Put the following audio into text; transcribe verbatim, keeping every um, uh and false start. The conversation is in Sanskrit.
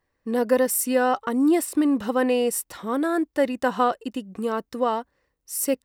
नगरस्य अन्यस्मिन् भवने स्थानान्तरितः इति ज्ञात्वा सेक्